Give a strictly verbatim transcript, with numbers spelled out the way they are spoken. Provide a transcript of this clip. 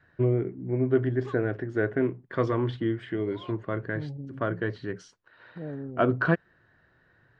Bunu, bunu da bilirsen artık zaten kazanmış gibi bir şey oluyorsun. Farkı, Hı aç, hı. farkı açacaksın. Aynen Abi öyle. kaç